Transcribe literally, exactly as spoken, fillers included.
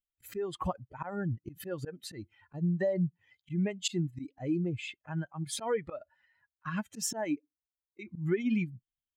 feels quite barren. It feels empty. And then you mentioned the Amish, and I'm sorry, but I have to say, it really